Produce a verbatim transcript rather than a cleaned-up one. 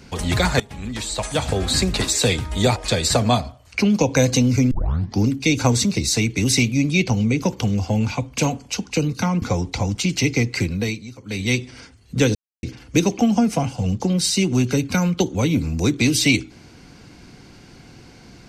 而家係五月十一號星期四，一制新聞。中國嘅證券管機構星期四表示，願意同美國同行合作，促進監球投資者嘅權利以及利益。一日，美國公開發行公司會計監督委員會表示，